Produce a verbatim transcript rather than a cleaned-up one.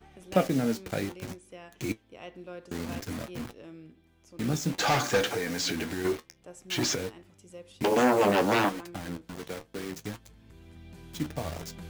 Nothing on his pipe. You mustn't talk that way, Mister DeBrew, she said. I'm the duck raised again. She paused.